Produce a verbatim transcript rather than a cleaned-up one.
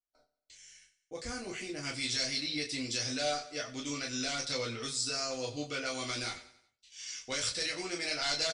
وكانوا حينها في جاهلية جهلاء يعبدون اللات والعزى وهبل ومناة، ويخترعون من العادات